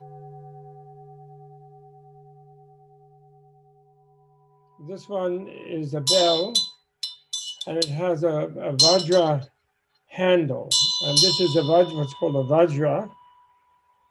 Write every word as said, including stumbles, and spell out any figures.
This one is a bell, and it has a, a Vajra handle. And this is a Vajra, what's called a Vajra.